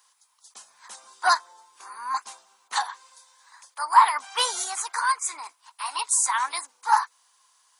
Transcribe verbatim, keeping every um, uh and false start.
The, the letter B is a consonant, and its sound is B.